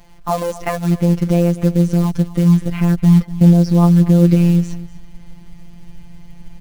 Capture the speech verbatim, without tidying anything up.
Almost everything today is the result of things that happened in those long ago days.